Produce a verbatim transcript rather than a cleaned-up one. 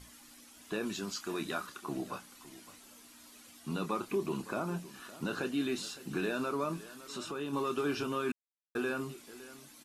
Темзинского яхт-клуба. На борту «Дункана» находились Гленарван со своей молодой женой Элен,